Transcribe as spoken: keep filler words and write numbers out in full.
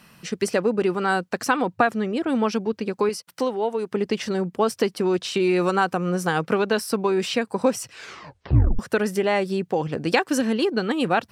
що після виборів вона так само певною мірою може бути якоюсь впливовою політичною постаттю, чи вона там, не знаю, приведе з собою ще когось, хто розділяє її погляди. Як взагалі до неї варто